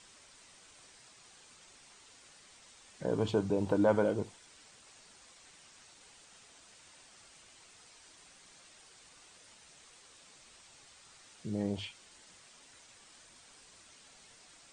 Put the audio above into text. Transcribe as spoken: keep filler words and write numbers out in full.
يا باشا ده انت اللعبة لعبتك. ماشي.